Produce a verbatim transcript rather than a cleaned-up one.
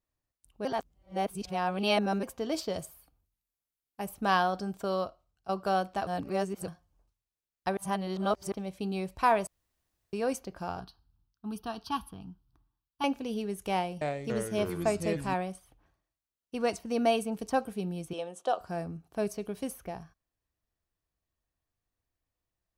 Well, that's vegetarian mum looks delicious. I smiled and thought, oh God, that weren't real. I returned and asked him if he knew of Paris, the Oyster card, and we started chatting. Thankfully he was gay. gay. He was here for Photo Paris. He works for the amazing photography museum in Stockholm, Fotografiska.